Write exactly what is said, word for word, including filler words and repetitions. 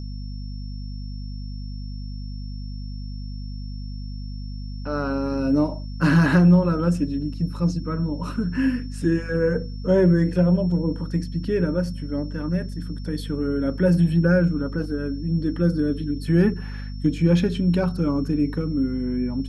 Euh, non, non, là-bas, c'est du liquide principalement. C'est, euh, ouais, mais clairement, pour, pour t'expliquer, là-bas, si tu veux Internet, il faut que tu ailles sur euh, la place du village ou la place de la- une des places de la ville où tu es, que tu achètes une carte, euh, un télécom, euh, un